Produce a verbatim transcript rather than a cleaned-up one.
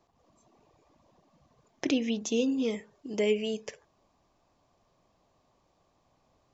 привидение давид